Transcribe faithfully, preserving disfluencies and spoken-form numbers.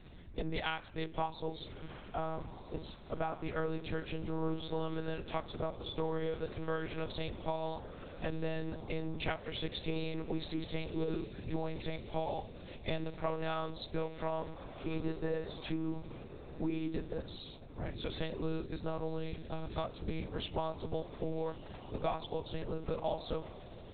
in the Acts of the Apostles. Um, it's about the early church in Jerusalem, and then it talks about the story of the conversion of Saint Paul. And then in chapter sixteen, we see Saint Luke join Saint Paul, and the pronouns go from he did this to we did this. Right? So Saint Luke is not only uh, thought to be responsible for the Gospel of Saint Luke, but also